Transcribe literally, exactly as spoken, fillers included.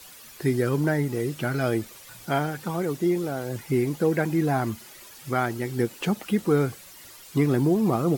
Thì giờ hôm nay để trả lời à, câu hỏi đầu tiên là hiện tôi đang đi làm và nhận được JobKeeper nhưng lại muốn mở một